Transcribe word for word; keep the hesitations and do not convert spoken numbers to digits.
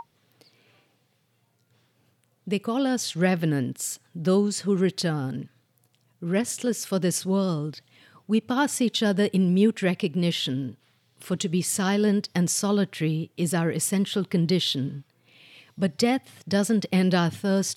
They call us revenants, those who return. Restless for this world, we pass each other in mute recognition, for to be silent and solitary is our essential condition. But death doesn't end our thirst